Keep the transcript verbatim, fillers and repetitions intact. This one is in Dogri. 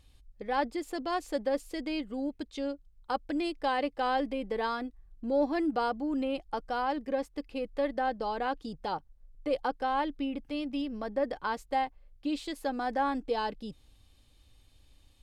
राज्यसभा सदस्य दे रूप च अपने कार्यकाल दे दरान, मोहन बाबू ने अकालग्रस्त खेतर दा दौरा कीता ते अकाल पीड़तें दी मदद आस्तै किश समाधान त्यार कीते।